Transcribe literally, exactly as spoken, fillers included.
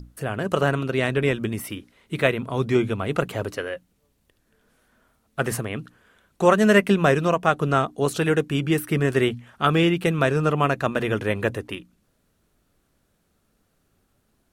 ത്തിലാണ് പ്രധാനമന്ത്രി Anthony Albanese ഇക്കാര്യം ഔദ്യോഗികമായി പ്രഖ്യാപിച്ചത്. അതേസമയം കുറഞ്ഞ നിരക്കിൽ മരുന്നുറപ്പാക്കുന്ന ഓസ്ട്രേലിയയുടെ പി ബി എസ് സ്കീമിനെതിരെ അമേരിക്കൻ മരുന്ന് നിർമ്മാണ കമ്പനികൾ രംഗത്തെത്തി.